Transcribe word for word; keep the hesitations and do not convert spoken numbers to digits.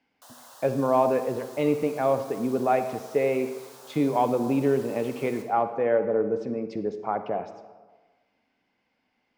Esmeralda, is there anything else that you would like to say to all the leaders and educators out there that are listening to this podcast?